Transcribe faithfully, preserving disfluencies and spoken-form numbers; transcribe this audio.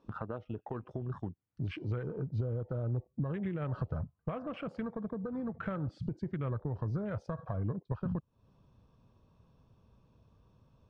חדש לכל תחום לחוד. זה, זה, אתה מרים לי להנחתה. ואז מה שעשינו קודם כל בנינו כאן ספציפית ללקוח הזה, עשה פיילוט, ואחרי חודש